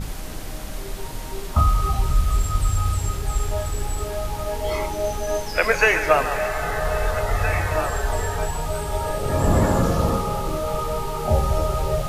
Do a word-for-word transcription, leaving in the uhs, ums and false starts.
Let me say something.